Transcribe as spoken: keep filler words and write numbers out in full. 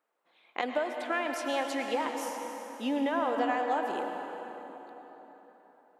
And both times he answered yes. You know that I love you.